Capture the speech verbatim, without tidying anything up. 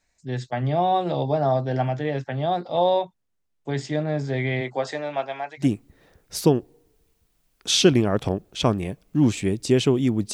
de español o bueno, de la materia de español o cuestiones de ecuaciones matemáticas. 定送适龄儿童少年入学接受义务